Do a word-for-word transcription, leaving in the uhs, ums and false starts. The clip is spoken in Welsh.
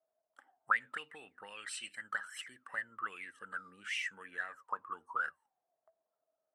Faint o bobl sydd yn dathlu pen-blwydd yn y mis mwyaf poblogaidd?